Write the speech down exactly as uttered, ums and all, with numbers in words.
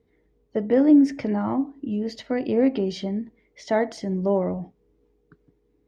The Billings Canal, used for irrigation, starts in Laurel.